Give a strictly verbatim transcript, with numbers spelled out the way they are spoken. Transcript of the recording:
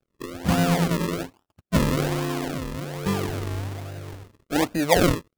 Well, if you